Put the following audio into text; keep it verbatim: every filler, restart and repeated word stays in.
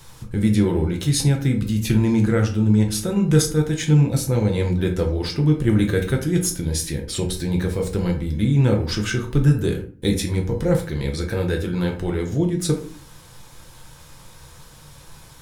Видеоролики, снятые бдительными гражданами, станут достаточным основанием для того, чтобы привлекать к ответственности собственников автомобилей, нарушивших ПДД. Этими поправками в законодательное поле вводится